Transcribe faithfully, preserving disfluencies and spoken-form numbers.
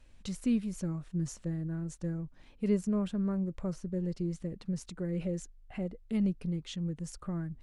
Deceive yourself, Miss Van Arsdale. It is not among the possibilities that Mister Grey has had any connection with this crime.